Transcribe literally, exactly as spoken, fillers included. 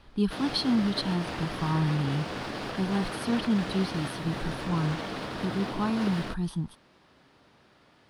The affliction which has befallen me has left certain duties to be performed that require my presence.